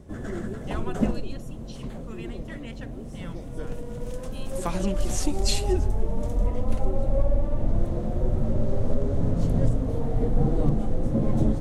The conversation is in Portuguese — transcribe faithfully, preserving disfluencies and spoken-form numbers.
É uma teoria científica que eu vi na internet há algum tempo. E... faz muito sentido.